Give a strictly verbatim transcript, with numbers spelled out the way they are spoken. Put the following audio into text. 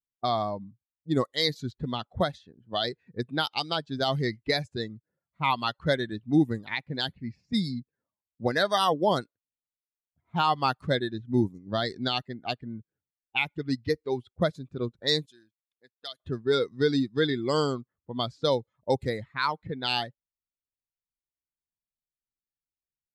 um, you know, answers to my questions, right? It's not, I'm not just out here guessing how my credit is moving. I can actually see whenever I want how my credit is moving, right? Now I can, I can actively get those questions to those answers and start to really, really, really learn for myself. Okay, how can I